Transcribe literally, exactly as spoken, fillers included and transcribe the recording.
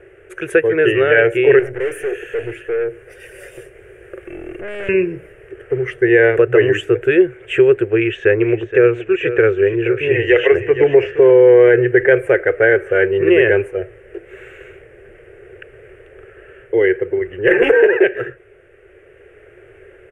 Кстати, окей, не знаю. Я и... скорость бросил, потому что... Потому что я Потому боюсь. что ты? Чего ты боишься? Они могут тебя расплющить разве? Они же вообще не, я просто думал, что они до конца катаются, а они не, не до конца. Ой, это было гениально.